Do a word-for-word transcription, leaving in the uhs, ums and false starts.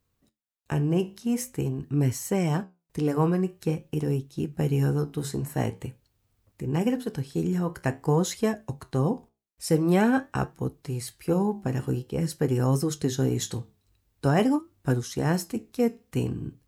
Ανήκει στην μεσαία, τη λεγόμενη και ηρωική περίοδο του συνθέτη. Την έγραψε το χίλια οκτακόσια οκτώ σε μια από τις πιο παραγωγικές περιόδους της ζωής του. Το έργο παρουσιάστηκε την